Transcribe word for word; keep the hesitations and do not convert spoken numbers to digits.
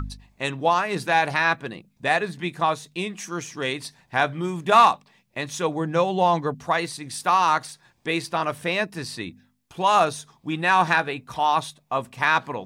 And why is that happening? That is because interest rates have moved up. And so we're no longer pricing stocks based on a fantasy. Plus, we now have a cost of capital.